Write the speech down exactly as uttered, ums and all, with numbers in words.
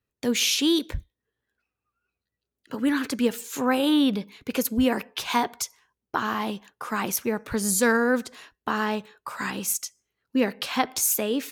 those sheep. But we don't have to be afraid because we are kept by Christ. We are preserved by Christ. We are kept safe